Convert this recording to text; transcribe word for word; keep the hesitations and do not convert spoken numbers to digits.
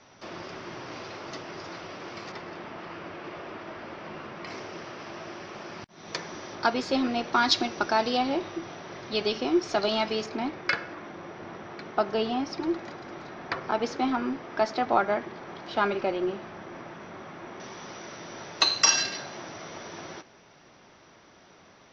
अब इसे हमने पाँच मिनट पका लिया है। ये देखें सवैयाँ भी इसमें पक गई हैं इसमें। अब इसमें हम कस्टर्ड पाउडर शामिल करेंगे।